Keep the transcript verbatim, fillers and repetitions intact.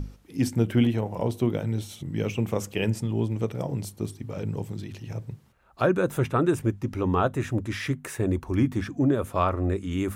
ist natürlich auch Ausdruck eines ja schon fast grenzenlosen Vertrauens, das die beiden offensichtlich hatten. Albert verstand es mit diplomatischem Geschick, seine politisch unerfahrene Ehefrau